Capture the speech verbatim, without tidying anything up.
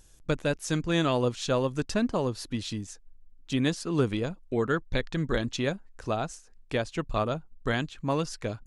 But that's simply an olive shell of the tent olive species. Genus Olivia, order Pectenbranchia, class Gastropoda, branch Mollusca.